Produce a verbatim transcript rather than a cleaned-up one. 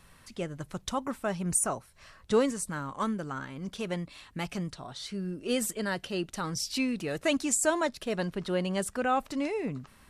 Together, the photographer himself joins us now on the line, Kevin McIntosh, who is in our Cape Town studio. Thank you so much, Kevin, for joining us. Good afternoon.